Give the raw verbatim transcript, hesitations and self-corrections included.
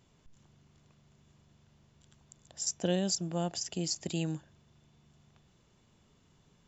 стресс бабский стрим